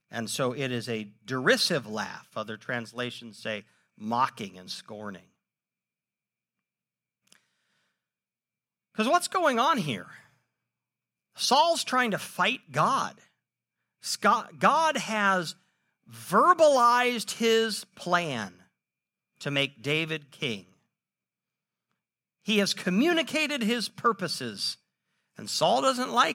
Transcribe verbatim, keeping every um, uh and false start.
And so it is a derisive laugh. Other translations say mocking and scorning. Because what's going on here? Saul's trying to fight God. God has verbalized his plan to make David king. He has communicated his purposes, and Saul doesn't like